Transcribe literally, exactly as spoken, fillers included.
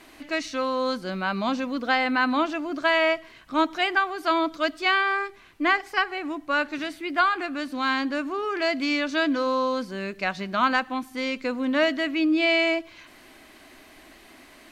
quelque chose. Maman, je voudrais, maman, je voudrais rentrer dans vos entretiens. Ne savez-vous pas que je suis dans le besoin de vous le dire, je n'ose, car j'ai dans la pensée que vous ne deviniez